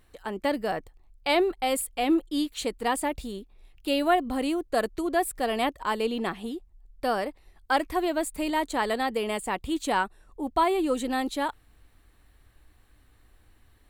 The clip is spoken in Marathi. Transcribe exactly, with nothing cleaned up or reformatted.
अंतर्गत एमएसएमई क्षेत्रासाठी केवळ भरीव तरतूदच करण्यात आलेली नाही, तर अर्थव्यवस्थेला चालना देण्यासाठीच्या उपाययोजनांच्या